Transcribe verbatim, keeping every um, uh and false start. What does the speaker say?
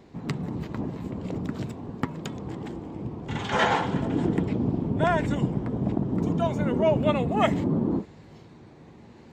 nine two. Two dogs in a row, one on one.